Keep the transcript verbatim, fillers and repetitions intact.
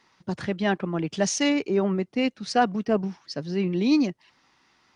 pas très bien comment les classer et on mettait tout ça bout à bout. Ça faisait une ligne